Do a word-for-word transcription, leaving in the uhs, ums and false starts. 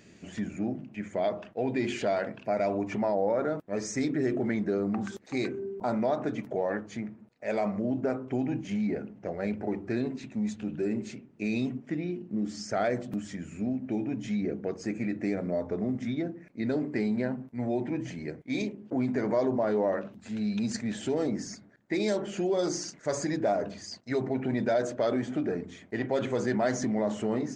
o SISU, de fato, ou deixar para a última hora. Nós sempre recomendamos que a nota de corte ela muda todo dia. Então é importante que o estudante entre no site do SISU todo dia. Pode ser que ele tenha nota num dia e não tenha no outro dia. E o intervalo maior de inscrições tem as suas facilidades e oportunidades para o estudante. Ele pode fazer mais simulações,